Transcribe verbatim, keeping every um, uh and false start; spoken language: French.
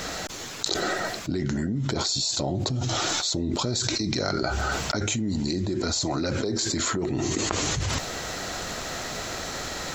Les glumes persistantes sont presque égales, acuminées dépassant l'apex des fleurons.